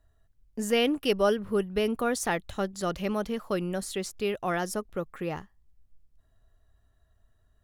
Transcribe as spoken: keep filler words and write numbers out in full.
যেন কেৱল ভোটবেংকৰ স্বাৰ্থত যধে মধে সৈন্য সৃষ্টিৰ অৰাজক প্ৰক্ৰিয়া